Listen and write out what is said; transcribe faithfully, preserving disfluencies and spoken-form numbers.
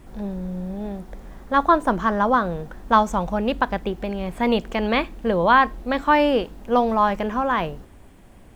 อืมแล้วความสัมพันธ์ระหว่างเราสองคนนี่ปกติเป็นไงสนิทกันไหมหรือว่าไม่ค่อยลงรอยกันเท่าไหร่